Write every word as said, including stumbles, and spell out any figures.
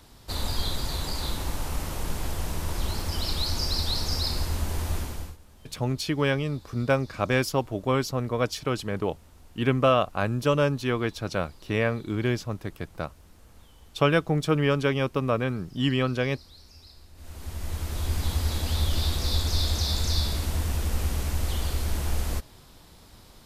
정치 고향인 분당 갑에서 보궐선거가 치러짐에도 이른바 안전한 지역을 찾아 계양을을 선택했다. 전략공천위원장이었던 나는 이 위원장의